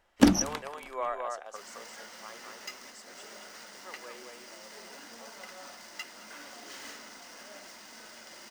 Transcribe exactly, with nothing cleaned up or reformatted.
Knowing who you are as a person, finding different ways.